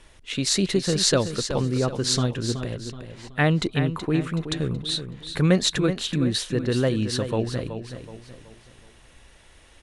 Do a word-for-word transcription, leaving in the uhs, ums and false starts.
She seated herself upon the other side of the bed, and, in quavering tones, commenced to accuse the delays of old age.